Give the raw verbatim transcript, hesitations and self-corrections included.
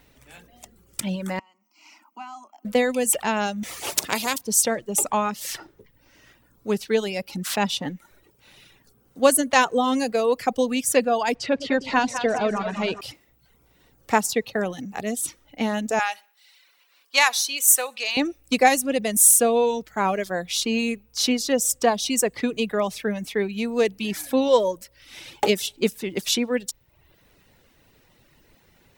Amen. Amen. Well, there was, um, I have to start this off with really a confession. Wasn't that long ago, a couple of weeks ago, I took your pastor out on a hike. Pastor Carolyn, that is. And uh, yeah, she's so game. You guys would have been so proud of her. She she's just uh, she's a Kootenai girl through and through. You would be fooled if if if she were to